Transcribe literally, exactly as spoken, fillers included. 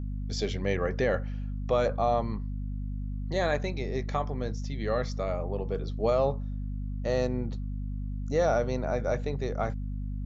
decision made right there. But um, yeah, and I think it, it complements T V R style a little bit as well. And yeah, I mean, I, I think that I